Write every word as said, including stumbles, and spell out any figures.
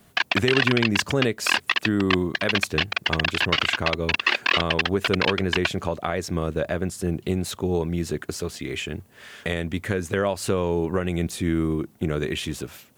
they were doing these clinics through Evanston, um, just north of Chicago, uh, with an organization called E I S M A, the Evanston In-School Music Association. And because they're also running into, you know, the issues of